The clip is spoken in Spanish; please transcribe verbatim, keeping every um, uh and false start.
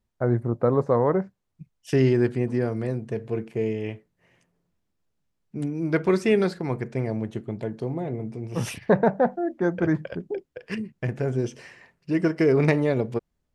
A disfrutar los sabores. Sí, definitivamente, porque mm, de por sí no es como que tenga mucho contacto humano, entonces, Qué triste. entonces yo creo que un año lo